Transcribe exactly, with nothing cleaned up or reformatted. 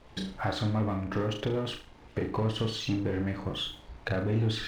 asomaban rostros pecosos y bermejos, cabellos